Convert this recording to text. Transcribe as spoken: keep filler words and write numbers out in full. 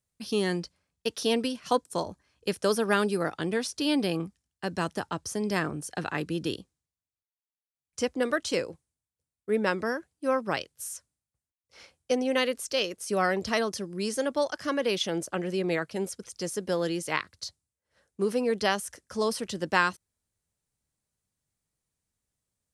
hand, it can be helpful if those around you are understanding about the ups and downs of I B D. Tip number two, remember your rights. In the United States, you are entitled to reasonable accommodations under the Americans with Disabilities Act. Moving your desk closer to the bath